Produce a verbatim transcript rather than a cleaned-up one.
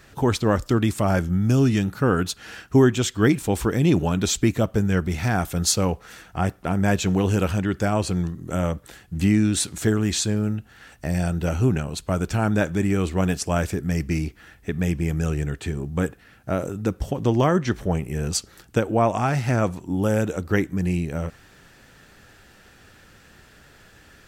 Of course, there are thirty-five million Kurds who are just grateful for anyone to speak up in their behalf. And so I, I imagine we'll hit one hundred thousand uh, views fairly soon. And uh, who knows, by the time that video's run its life, it may be it may be a million or two. But uh, the po- the larger point is that while I have led a great many uh,